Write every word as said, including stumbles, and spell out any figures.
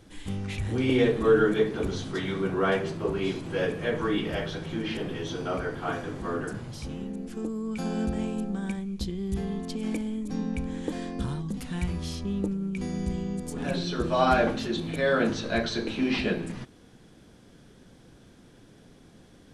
We at Murder Victims for Human Rights believe that every execution is another kind of murder. Who has survived his parents' execution